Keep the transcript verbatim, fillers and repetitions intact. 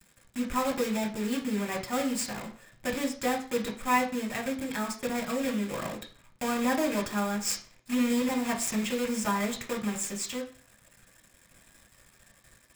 You probably won't believe me when I tell you so, but his death would deprive me of everything else that I own in the world. Or another will tell us, you mean that I have sensual desires toward my sister?